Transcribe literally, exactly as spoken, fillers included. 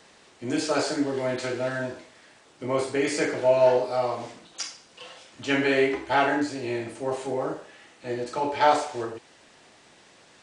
In this lesson we're going to learn the most basic of all um, djembe patterns in four four, and it's called Passport.